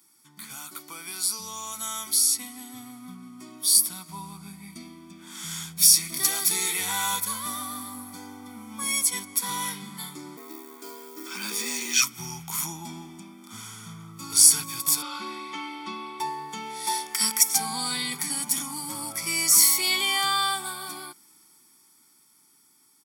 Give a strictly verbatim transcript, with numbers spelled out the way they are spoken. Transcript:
Как повезло нам всем с тобой, всегда ты рядом и детально проверишь букву запятой. Как только друг из филиала